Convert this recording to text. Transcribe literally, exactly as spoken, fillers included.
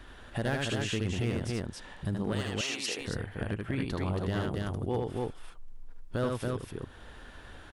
had actually shaken hands, and the Landshaker had agreed to lie down with the wolf. Belfield